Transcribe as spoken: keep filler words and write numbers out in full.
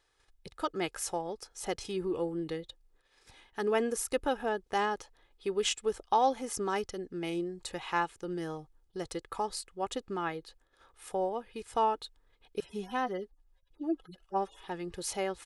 "It could make salt," said he who owned it. And when the skipper heard that, he wished with all his might and main to have the mill, let it cost what it might, for, he thought, if he had it, he would get off having to sail